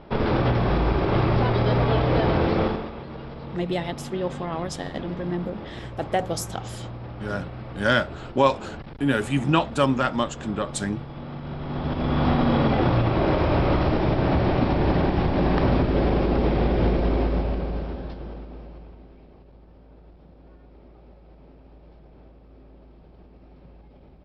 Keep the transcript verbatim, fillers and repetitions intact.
Maybe I had three or four hours, I don't remember, but that was tough. Yeah, yeah. Well, you know, if you've not done that much conducting,